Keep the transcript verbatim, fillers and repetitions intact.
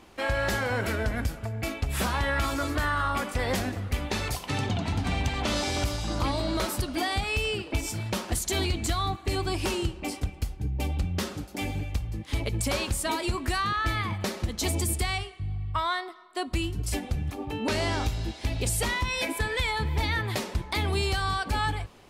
Fire on the mountain, almost ablaze, but still you don't feel the heat. It takes all you got just to stay on the beat. Well, you say it's a living, and we all gotta